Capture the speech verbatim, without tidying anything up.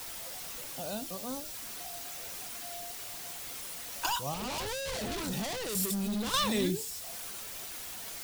Uh-uh. Uh-uh. Wow. His head. Nice.